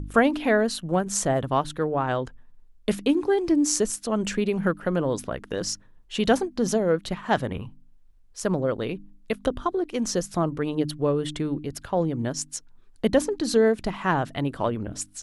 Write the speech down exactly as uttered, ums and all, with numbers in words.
Frank Harris once said of Oscar Wilde, "If England insists on treating her criminals like this, she doesn't deserve to have any." Similarly, if the public insists on bringing its woes to its columnists, it doesn't deserve to have any columnists.